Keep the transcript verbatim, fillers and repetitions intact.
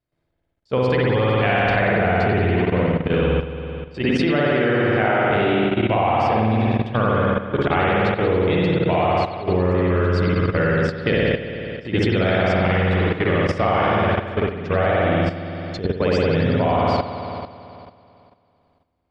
So let's take a look at type of activity we're going to build. So you can see right here we have a, a box, and we need to determine which items go into the box for the emergency preparedness kit. So you can see that I have some items over here on the side, and I can click and drag these to place them in the box.